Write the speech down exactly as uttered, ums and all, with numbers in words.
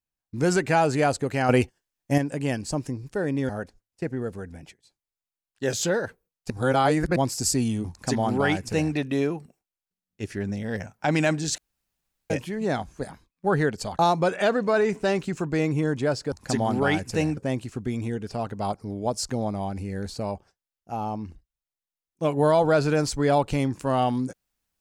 Visit Kosciuszko County. And again, something very near our heart, Tippy River Adventures. Yes, sir. Heard I wants to see you come on by. It's a great thing to do if you're in the area. I mean, I'm just... Yeah, yeah. We're here to talk. Uh, but everybody, thank you for being here. Jessica, come on by. It's a great thing. Thank you for being here to talk about what's going on here. So, um, look, we're all residents. We all came from